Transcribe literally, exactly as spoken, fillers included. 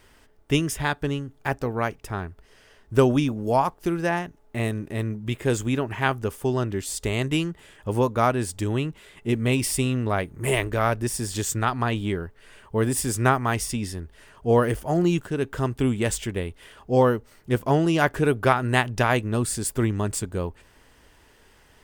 Things happening at the right time. Though we walk through that, and and because we don't have the full understanding of what God is doing, it may seem like, man, God, this is just not my year, or this is not my season, or if only you could have come through yesterday, or if only I could have gotten that diagnosis three months ago.